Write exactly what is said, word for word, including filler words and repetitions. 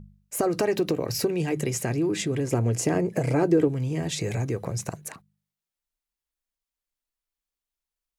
Salutare tuturor! Sunt Mihai Tristariu și urez la mulți ani Radio România și Radio Constanța.